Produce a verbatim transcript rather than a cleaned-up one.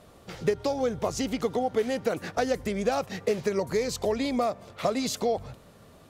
de todo el Pacífico, cómo penetran. Hay actividad entre lo que es Colima, Jalisco,